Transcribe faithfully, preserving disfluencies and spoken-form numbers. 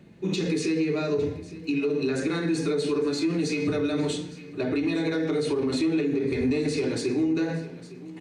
lucha que se ha llevado y lo, las grandes transformaciones, siempre hablamos, la primera gran transformación, la independencia, la segunda,